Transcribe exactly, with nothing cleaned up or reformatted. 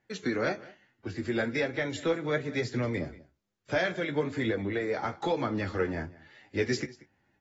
Σπύρο, ε, που στη Φιλανδία αν κάνεις θόρυβο έρχεται η αστυνομία. Θα έρθω λοιπόν φίλε μου, λέει, ακόμα μια χρονιά. Γιατί στη...